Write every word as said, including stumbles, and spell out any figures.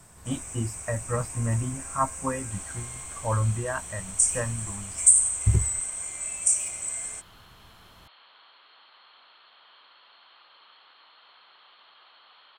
It is approximately halfway between Columbia and Saint Louis.